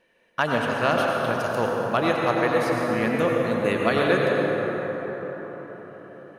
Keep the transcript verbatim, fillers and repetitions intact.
Años atrás rechazó varios papeles incluyendo el de Violet